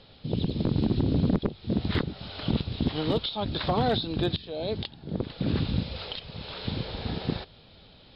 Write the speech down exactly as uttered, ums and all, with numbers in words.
It looks like the fire's in good shape.